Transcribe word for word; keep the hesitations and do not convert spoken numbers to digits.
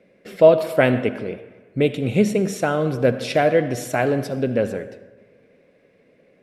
fought frantically, making hissing sounds that shattered the silence of the desert.